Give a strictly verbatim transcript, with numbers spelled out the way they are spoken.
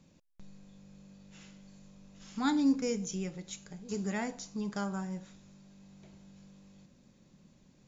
маленькая девочка играет николаев